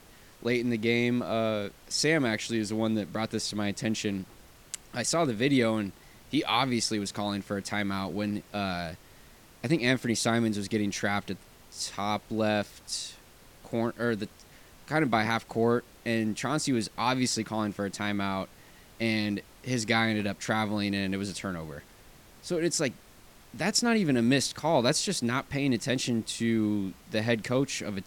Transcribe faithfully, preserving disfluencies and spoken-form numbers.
late in the game. Uh, Sam actually is the one that brought this to my attention. I saw the video, and he obviously was calling for a timeout when uh, I think Anthony Simons was getting trapped at the top left corner, or the kind of by half court, and Chauncey was obviously calling for a timeout, and his guy ended up traveling, and it was a turnover. So it's like, that's not even a missed call. That's just not paying attention to the head coach of a